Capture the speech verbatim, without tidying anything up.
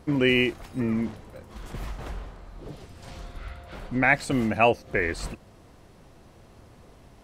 the mm, maximum health based.